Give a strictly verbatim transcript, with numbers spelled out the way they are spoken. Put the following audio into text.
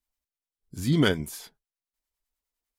Siemens